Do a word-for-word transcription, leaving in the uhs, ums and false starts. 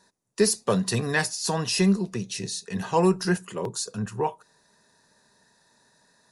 This bunting nests on shingle beaches, in hollow drift logs and rock.